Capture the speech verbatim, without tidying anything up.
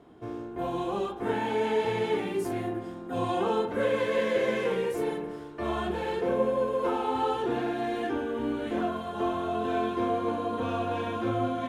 Oh, praise him, oh, praise him, hallelujah, hallelujah, hallelujah,